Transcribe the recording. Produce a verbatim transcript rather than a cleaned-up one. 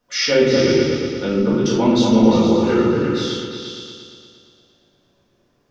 shaded and looked once more at the pyramids.